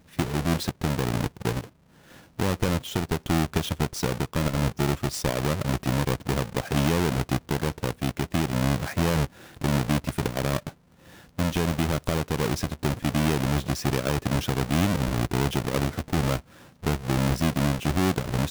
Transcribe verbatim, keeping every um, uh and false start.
في أيلول سبتمبر المقبل. وكانت الشرطة كشفت سابقا عن الظروف الصعبة التي مرت بها الضحية والتي اضطرتها في كثير من الأحيان للمبيت في العراء. من جانبها قالت الرئيسة التنفيذية لمجلس رعاية المشردين أنه يتوجب على الحكومة بذل المزيد من الجهود على